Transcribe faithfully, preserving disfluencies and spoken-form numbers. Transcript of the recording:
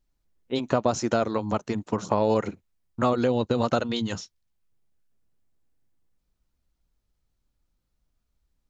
Incapacitarlos, Martín, por favor. No hablemos de matar niños.